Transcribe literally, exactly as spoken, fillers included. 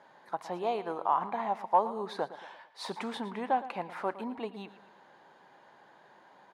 sekretariatet og andre her fra Rådhuset, så du som lytter kan få et indblik i,